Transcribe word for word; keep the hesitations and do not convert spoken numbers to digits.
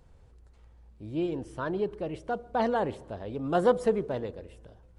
ये इंसानियत का रिश्ता पहला रिश्ता है, ये मज़हब से भी पहले का रिश्ता है।